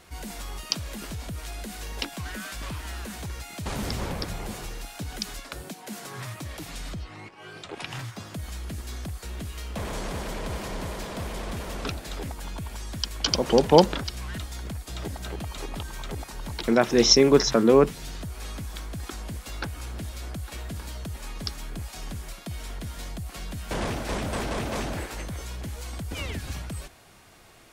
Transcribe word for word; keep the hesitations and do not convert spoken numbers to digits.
Hop hop hop. Da flash singur, salut.